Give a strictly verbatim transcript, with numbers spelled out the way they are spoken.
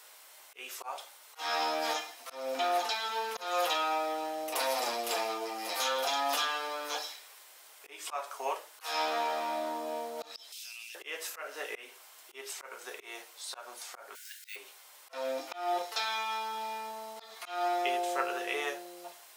E flat. E flat chord. eighth fret of the E, eighth fret of the A, seventh fret of the D. eighth fret of the A,